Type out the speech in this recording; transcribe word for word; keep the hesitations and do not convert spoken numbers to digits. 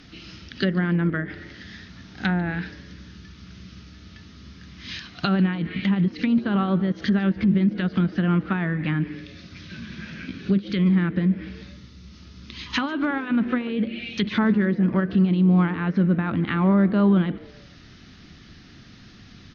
Good round number. Uh, oh, and I had to screenshot all of this because I was convinced I was going to set it on fire again, which didn't happen. However, I'm afraid the charger isn't working anymore as of about an hour ago when I